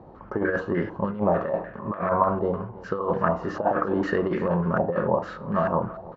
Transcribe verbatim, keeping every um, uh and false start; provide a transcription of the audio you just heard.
previously, only my dad, but my mom didn't. So my sister happily said it when my dad was not at home.